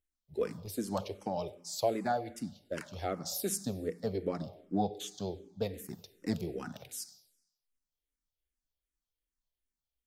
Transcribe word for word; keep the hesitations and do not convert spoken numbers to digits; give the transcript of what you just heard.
going. This is what you call solidarity, that you have a system where everybody works to benefit everyone else.